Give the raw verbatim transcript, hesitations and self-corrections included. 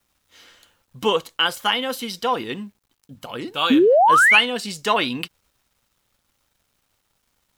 But as Thanos is dying... Dying? Dying. As Thanos is dying...